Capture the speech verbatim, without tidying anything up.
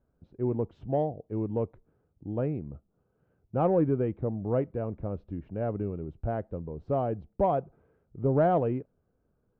It would look small. It would look lame. Not only did they come right down Constitution Avenue and it was packed on both sides, but the rally